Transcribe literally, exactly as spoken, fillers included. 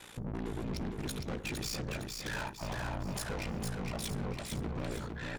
были вынуждены переступать через себя, а, скажем, скажем, особенно, особенно их